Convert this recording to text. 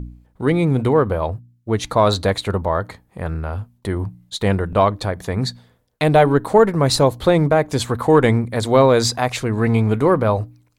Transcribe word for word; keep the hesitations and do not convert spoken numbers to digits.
Ringing the doorbell, which caused Dexter to bark and uh, do standard dog-type things, and I recorded myself playing back this recording as well as actually ringing the doorbell,